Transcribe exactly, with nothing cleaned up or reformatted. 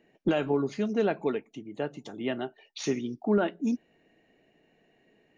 La evolución de la colectividad italiana se vincula